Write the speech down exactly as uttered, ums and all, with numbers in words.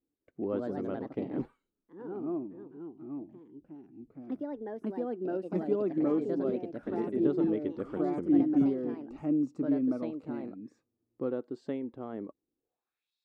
was, was in a metal, metal can. can. Oh, oh, oh, oh, okay, okay. I feel like most. I feel like most. I feel like most. It doesn't make a difference. It doesn't make a difference to me. Beer tends to be in metal cans. But at the same time,